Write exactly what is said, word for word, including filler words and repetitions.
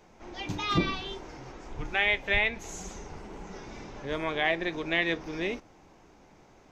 Good night good night friends. ఇక మా Gayatri good night చెప్తుంది.